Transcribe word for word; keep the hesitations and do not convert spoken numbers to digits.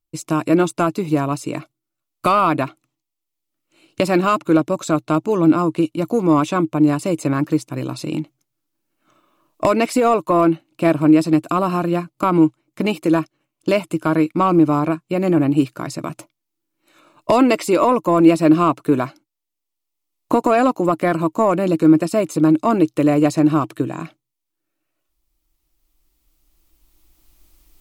ja nostaa tyhjää lasia. Kaada! Jäsen Haapkylä poksauttaa pullon auki ja kumoaa champagnea seitsemään kristallilasiin. Onneksi olkoon, kerhon jäsenet Alaharja, Kamu, Knihtilä, Lehtikari, Malmivaara ja Nenonen hihkaisevat. Onneksi olkoon, jäsen Haapkylä! Koko elokuvakerho K neljäkymmentäseitsemän onnittelee jäsen Haapkylää.